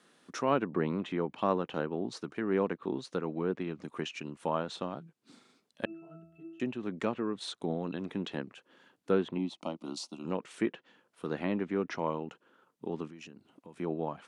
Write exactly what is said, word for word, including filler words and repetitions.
Try to bring to your parlour tables the periodicals that are worthy of the Christian fireside, and try to pitch into the gutter of scorn and contempt those newspapers that are not fit for the hand of your child or the vision of your wife.